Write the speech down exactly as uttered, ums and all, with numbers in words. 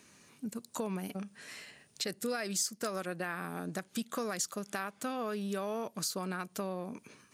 Come? Cioè, tu hai vissuto allora da, da piccola, hai ascoltato, io ho suonato